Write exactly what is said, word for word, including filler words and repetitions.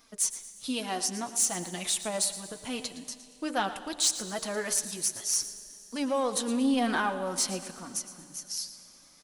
He has not sent an express with a patent, without which the letter is useless. Leave all to me and I will take the consequences.